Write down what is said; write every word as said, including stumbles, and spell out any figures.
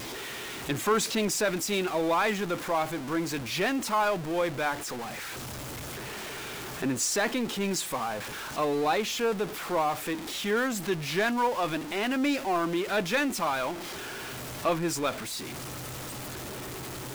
In First Kings seventeen, Elijah the prophet brings a Gentile boy back to life. And in Second Kings five, Elisha the prophet cures the general of an enemy army, a Gentile, of his leprosy.